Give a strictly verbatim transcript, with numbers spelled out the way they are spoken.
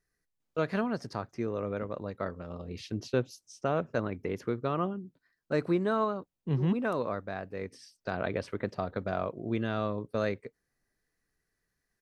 So I kind of wanted to talk to you a little bit about like our relationships stuff and like dates we've gone on. Like we know we Mm-hmm. know our bad dates that I guess we could talk about. We know but like